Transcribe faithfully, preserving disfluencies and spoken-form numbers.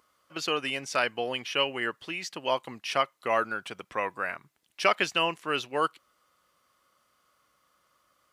Episode of the Inside Bowling Show, we are pleased to welcome Chuck Gardner to the program. Chuck is known for his work